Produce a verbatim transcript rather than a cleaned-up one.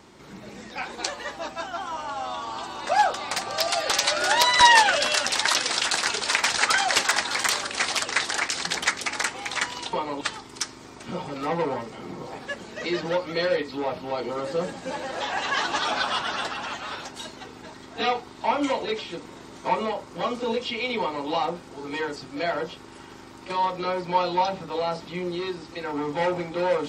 Another one is what married's life like, Marissa. Now, I'm not lectured. I'm not one to lecture anyone on love or the merits of marriage. God knows my life for the last few years has been a revolving door of